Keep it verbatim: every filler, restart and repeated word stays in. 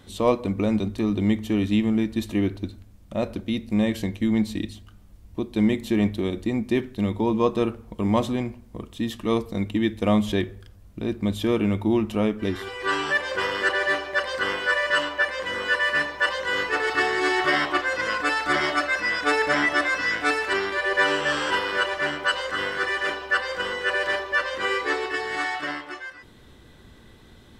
Salt and blend until the mixture is evenly distributed. Add the beaten eggs and cumin seeds. Put the mixture into a tin dipped in a cold water or muslin or cheesecloth and give it a round shape. Let it mature in a cool, dry place.